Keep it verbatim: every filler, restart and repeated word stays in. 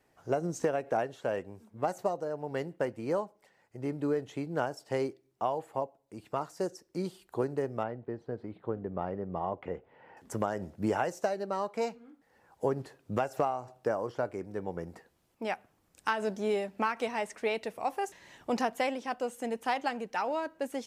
Lass uns direkt einsteigen. Was war der Moment bei dir, in dem du entschieden hast, hey, auf, hopp, ich mache es jetzt, ich gründe mein Business, ich gründe meine Marke. Zum einen, wie heißt deine Marke und was war der ausschlaggebende Moment? Ja, also die Marke heißt Creative Office und tatsächlich hat das eine Zeit lang gedauert, bis ich